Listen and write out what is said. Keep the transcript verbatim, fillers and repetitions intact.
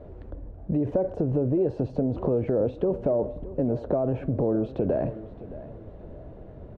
The effects of the Via Systems closure are still felt in the Scottish borders today.